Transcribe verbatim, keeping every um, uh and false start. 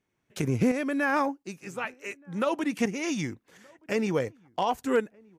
Can you hear me now? It's like it, nobody can hear you. Anyway, after an